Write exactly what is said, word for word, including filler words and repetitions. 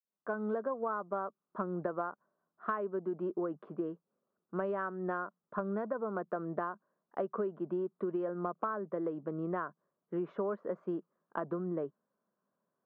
ꯀꯪꯂꯒ ꯋꯥꯕ ꯐꯪꯗꯕ ꯍꯥꯏꯕꯗꯨꯗꯤ ꯑꯣꯏꯈꯤꯗꯦ꯫ ꯃꯌꯥꯝꯅ ꯐꯪꯅꯗꯕ ꯃꯇꯝꯗ ꯑꯩꯈꯣꯏꯒꯤꯗꯤ ꯇꯨꯔꯦꯜ ꯃꯄꯥꯜꯗ ꯂꯩꯕꯅꯤꯅ ꯔꯤꯁꯣꯔꯁ ꯑꯁꯤ ꯑꯗꯨꯝ ꯂꯩ꯫